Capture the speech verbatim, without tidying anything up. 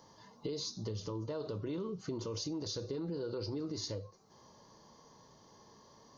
És des del deu d'abril fins al cinc de setembre de dos mil disset.